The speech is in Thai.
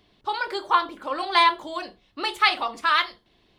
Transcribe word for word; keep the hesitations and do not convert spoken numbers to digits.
เพราะมันคือความผิดของโรงแรมคุณไม่ใช่ของฉัน